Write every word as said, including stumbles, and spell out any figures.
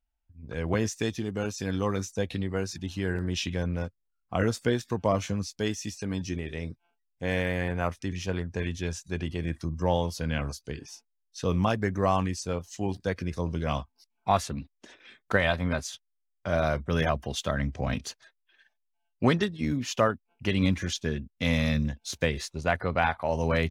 uh, Wayne State University and Lawrence Tech University here in Michigan, uh, aerospace propulsion, space system engineering, and artificial intelligence dedicated to drones and aerospace. So my background is a full technical background. Awesome. Great. I think that's a really helpful starting point. When did you start getting interested in space? Does that go back all the way